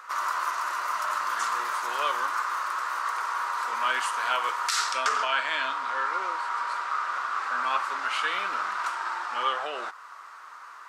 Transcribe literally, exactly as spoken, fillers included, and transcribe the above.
There's the lever. So nice to have it done by hand. There it is. Just turn off the machine and another hole.